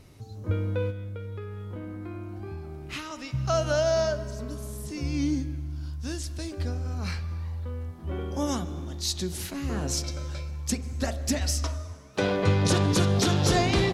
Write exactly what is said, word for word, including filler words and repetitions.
How the others must see this faker. Oh, I'm much too fast. Take that test.